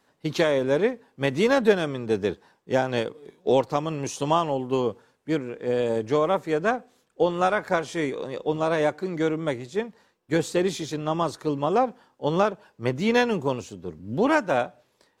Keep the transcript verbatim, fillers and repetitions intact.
hikayeleri Medine dönemindedir. Yani ortamın Müslüman olduğu bir e, coğrafyada onlara karşı, onlara yakın görünmek için, gösteriş için namaz kılmalar, onlar Medine'nin konusudur. Burada